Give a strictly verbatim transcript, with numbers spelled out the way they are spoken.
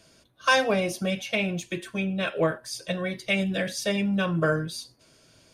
Highways may change between networks and retain their same numbers.